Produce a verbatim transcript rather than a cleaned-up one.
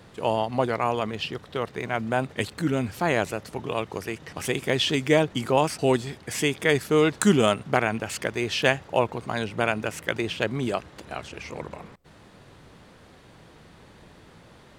A magyar állam és jogtörténetben egy külön fejezet foglalkozik a székelységgel. Igaz, hogy Székelyföld külön berendezkedése, alkotmányos berendezkedése miatt elsősorban.